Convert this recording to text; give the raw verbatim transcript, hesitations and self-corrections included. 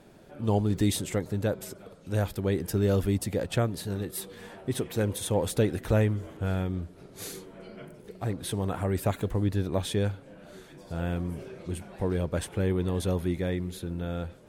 normally decent strength in depth, they have to wait until the L V to get a chance, and it's it's up to them to sort of stake the claim. Um, I think someone like Harry Thacker probably did it last year. Um, was probably our best player in those L V games, and uh,